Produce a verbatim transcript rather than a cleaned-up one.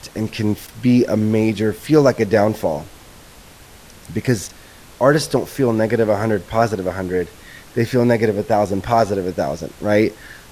and can be a major, feel like a downfall. Because artists don't feel negative one hundred, positive one hundred. They feel negative one thousand, positive one thousand, right?